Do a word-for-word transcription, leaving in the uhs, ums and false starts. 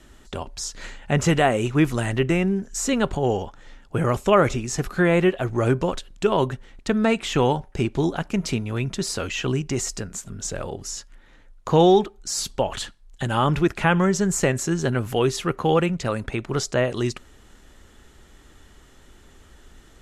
stops. And today we've landed in Singapore, where authorities have created a robot dog to make sure people are continuing to socially distance themselves. Called Spot, and armed with cameras and sensors and a voice recording telling people to stay at least